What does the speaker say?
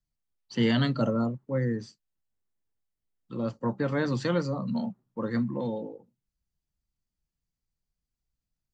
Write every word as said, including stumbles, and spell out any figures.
se llegan a encargar, pues, las propias redes sociales, ¿no? No, por ejemplo,